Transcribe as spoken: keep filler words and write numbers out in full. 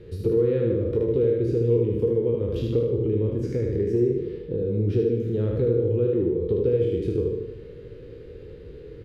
Zdrojem pro to, jak by se mělo informovat například o klimatické krizi, může být v nějakém ohledu totéž, byť se to